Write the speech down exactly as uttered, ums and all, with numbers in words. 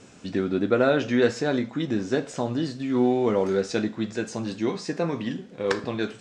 Vidéo de déballage du Acer Liquid Z cent dix Duo. Alors le Acer Liquid Z cent dix Duo, c'est un mobile, euh, autant le dire tout de suite.